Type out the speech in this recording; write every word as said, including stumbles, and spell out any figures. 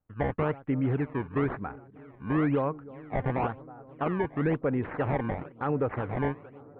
जब तिमीहरूको देशमा न्युयोर्क अथवा अन्य कुनै पनि शहरमा आउँदछ भने